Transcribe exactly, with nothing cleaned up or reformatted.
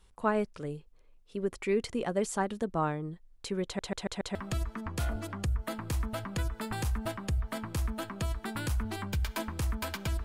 Quietly, he withdrew to the other side of the barn to return.